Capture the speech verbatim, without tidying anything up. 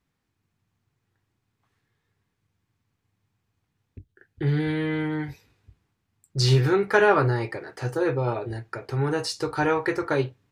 うーん。自分からはないかな。例えば、なんか友達とカラオケとか行っ